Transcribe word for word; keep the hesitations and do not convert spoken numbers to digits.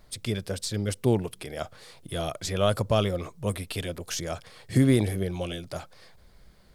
se kiitettävästi sinne myös tullutkin ja, ja siellä on aika paljon blogikirjoituksia hyvin, hyvin monilta